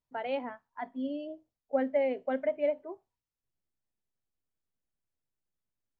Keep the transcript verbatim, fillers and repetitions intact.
pareja. ¿A ti cuál te, cuál prefieres tú?